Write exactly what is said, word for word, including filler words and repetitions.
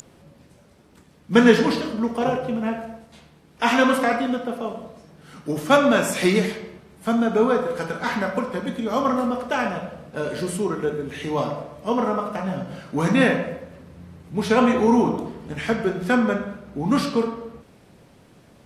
ما نجموش نقبلوا قرار كيما هذا. احنا مستعدين للتفاوض وفما صحيح فما بوادر، خاطر احنا قلتها بكري عمرنا ما قطعنا جسور الحوار، عمرنا ما قطعناها. وهنا مش رمي قرود، نحب نثمن ونشكر